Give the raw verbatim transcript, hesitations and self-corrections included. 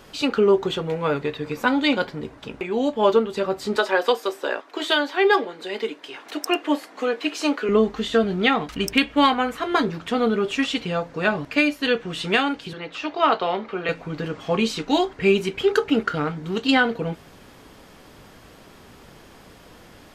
픽싱 글로우 쿠션 뭔가 여기 되게 쌍둥이 같은 느낌. 이 버전도 제가 진짜 잘 썼었어요. 쿠션 설명 먼저 해드릴게요. 투쿨포스쿨 픽싱 글로우 쿠션은요, 리필 포함한 삼만 육천 원으로 출시되었고요. 케이스를 보시면 기존에 추구하던 블랙 골드를 버리시고 베이지 핑크핑크한 누디한 그런